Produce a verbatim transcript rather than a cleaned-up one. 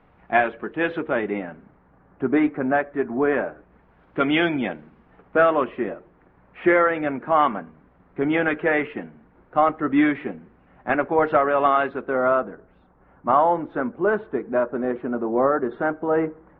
as participate in, to be connected with, communion, fellowship, sharing in common, communication, contribution, and of course I realize that there are others. My own simplistic definition of the word is simply